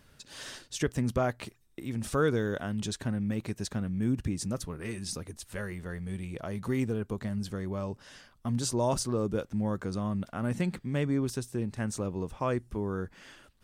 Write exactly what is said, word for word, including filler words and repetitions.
strip things back even further and just kind of make it this kind of mood piece, and that's what it is. Like, it's very, very moody. I agree that it bookends very well. I'm just lost a little bit the more it goes on, and I think maybe it was just the intense level of hype, or